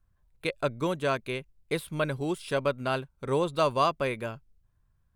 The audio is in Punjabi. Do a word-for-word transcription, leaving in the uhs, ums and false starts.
ਕਿ ਅੱਗੋਂ ਜਾ ਕੇ ਇਸ ਮਨਹੂਸ ਸ਼ਬਦ ਨਾਲ ਰੋਜ਼ ਦਾ ਵਾਹ ਪਏਗਾ.